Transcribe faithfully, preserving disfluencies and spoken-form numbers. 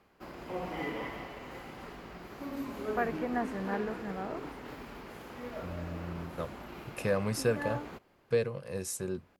Parque Nacional Los Nevados. Mm, no, queda muy cerca, pero es el